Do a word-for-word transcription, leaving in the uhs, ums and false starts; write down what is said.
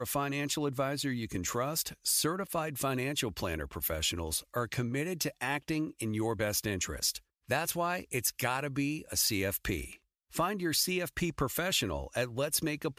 A financial advisor you can trust, certified financial planner professionals are committed to acting in your best interest. That's why it's got to be a C F P. Find your C F P professional at lets make a